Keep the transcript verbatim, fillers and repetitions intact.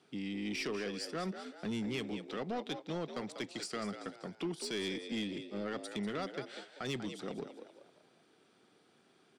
И еще в ряде стран они не будут работать, но там в таких странах, как там Турция или Арабские Эмираты, они будут работать.